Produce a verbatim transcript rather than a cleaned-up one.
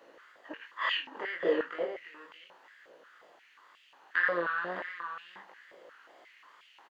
네네네. 아.